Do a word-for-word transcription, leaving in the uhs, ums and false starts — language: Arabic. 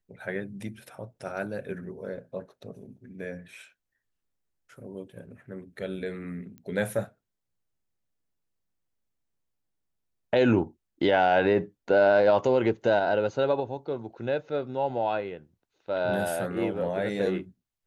والحاجات دي بتتحط على الرقاق أكتر والجلاش. شربات يعني احنا بنتكلم كنافة. حلو. يعني انت يعتبر جبتها انا، بس انا بقى بفكر بكنافه بنوع معين. كنافة فايه نوع بقى كنافه معين. ايه؟